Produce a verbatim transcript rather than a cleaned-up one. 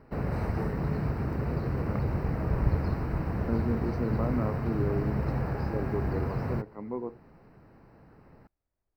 El fin de semana fui a un cerdo de la Sierra Cambogota.